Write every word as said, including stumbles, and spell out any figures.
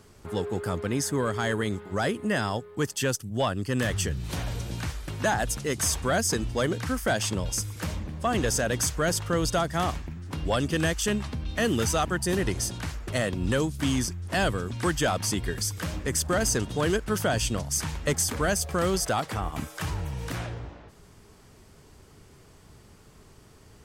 Local companies who are hiring right now with just one connection. That's Express Employment Professionals. Find us at express pros dot com. One connection, endless opportunities, and no fees ever for job seekers. Express Employment Professionals. express pros dot com.